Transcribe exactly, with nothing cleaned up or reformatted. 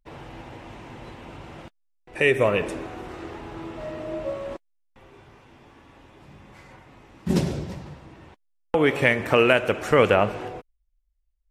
حیف on it. We can collect the product.